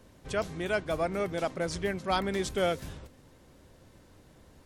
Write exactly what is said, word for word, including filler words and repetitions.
जब मेरा गवर्नर, मेरा प्रेसिडेंट, प्राइम मिनिस्टर